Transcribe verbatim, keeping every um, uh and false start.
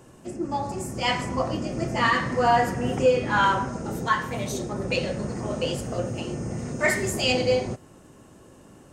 Multi-steps, what we did with that was we did um, a flat finish on the base, what we call a base coat of paint. First we sanded it,